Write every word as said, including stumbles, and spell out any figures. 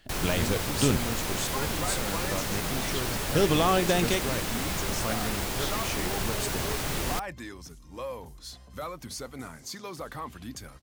blijven doen. Heel belangrijk, denk ik. Buy deals at Lowe's. Valid through seven nine. See Lowe's dot com for details.